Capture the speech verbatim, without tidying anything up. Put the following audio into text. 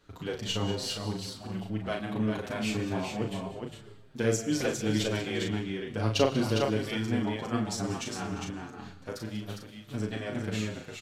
tökület is ahhoz, hogy úgy bánják a munkatársaimmal, hogy. De ez üzletileg is megéri. De ha csak üzletileg nézném, akkor nem hiszem, hogy csinálnám. Tehát, hogy így, ez egy érdekes.